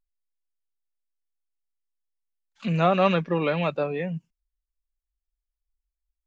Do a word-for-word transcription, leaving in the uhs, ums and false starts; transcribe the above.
No, no, no hay problema, está bien.